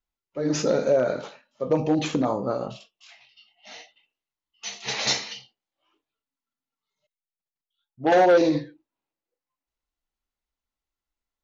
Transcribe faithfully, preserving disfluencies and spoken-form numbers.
Pensa, é, para dar um ponto final. É. Boa, hein?